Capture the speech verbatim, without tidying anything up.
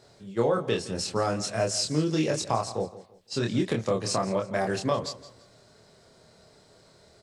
your business runs as smoothly as possible so that you can focus on what matters most.